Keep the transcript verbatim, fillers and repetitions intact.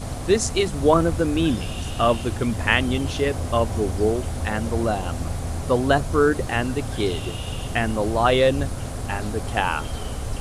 This is one of the meanings of the companionship of the wolf and the lamb, the leopard and the kid, and the lion and the calf.